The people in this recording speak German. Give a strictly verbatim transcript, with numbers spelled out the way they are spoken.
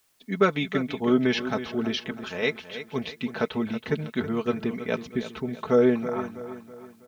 Überwiegend römisch-katholisch geprägt und die Katholiken gehören dem Erzbistum Köln an.